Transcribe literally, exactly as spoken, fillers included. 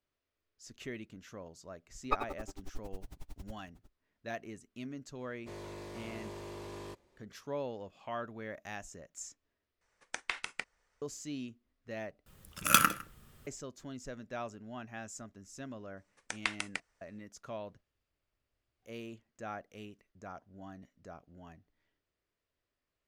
security controls like C I S control one. That is inventory and control of hardware assets. You'll see that I S O twenty-seven thousand one has something similar in, and it's called A eight point one point one.